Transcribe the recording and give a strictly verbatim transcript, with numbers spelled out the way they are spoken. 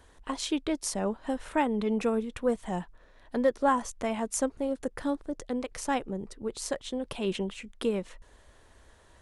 As she did so, her friend enjoyed it with her, and at last they had something of the comfort and excitement which such an occasion should give.